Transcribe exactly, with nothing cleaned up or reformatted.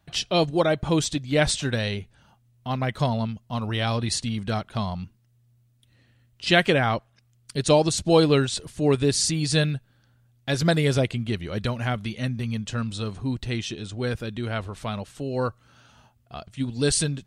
Much of what I posted yesterday on my column on reality steve dot com. Check it out. It's all the spoilers for this season, as many as I can give you. I don't have the ending in terms of who Tayshia is with. I do have her final four. Uh, if you listened